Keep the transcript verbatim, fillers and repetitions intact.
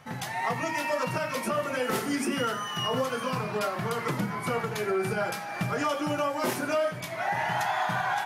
I'm looking for the Peckham Terminator. If he's here, I want his autograph, wherever the Peckham Terminator is at. Are y'all doing all right tonight?